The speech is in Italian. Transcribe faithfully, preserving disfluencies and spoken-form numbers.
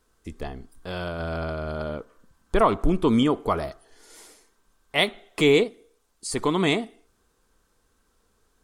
di temi. Uh, però il punto mio qual è? È che secondo me